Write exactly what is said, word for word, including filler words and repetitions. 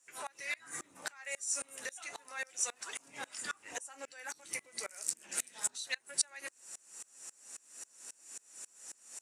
poate care sunt deschise noi orizonturi, înseamnă doi la horticultură. Și mi-ar plăcea mai departe.